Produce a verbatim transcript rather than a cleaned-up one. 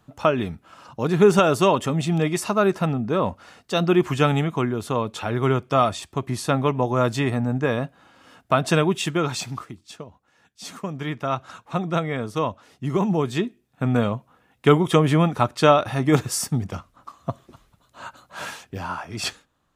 팔 님. 어제 회사에서 점심 내기 사다리 탔는데요. 짠돌이 부장님이 걸려서 잘 걸렸다 싶어 비싼 걸 먹어야지 했는데 반찬하고 집에 가신 거 있죠. 직원들이 다 황당해해서 이건 뭐지? 했네요. 결국 점심은 각자 해결했습니다. 야, 이게